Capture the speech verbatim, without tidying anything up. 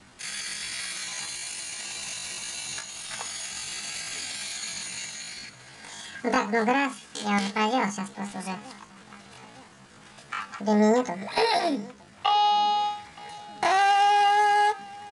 Так, много раз. Я уже проделал, сейчас просто уже времени нету.